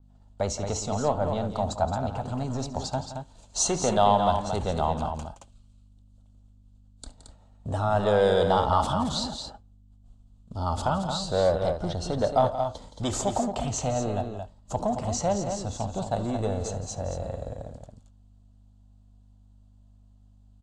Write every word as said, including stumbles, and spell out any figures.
Bien, ces questions-là reviennent constamment, mais quatre-vingt-dix pour cent, c'est énorme, c'est énorme. Dans le, dans, en France, en France, euh, un peu, j'essaie de... Ah, les faucons crécelles. Faucons crécelles, ce sont tous allés de...